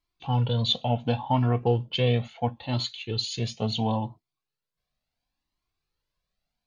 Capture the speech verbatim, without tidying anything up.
Correspondence of the Honourable J. Fortescue ceased as well.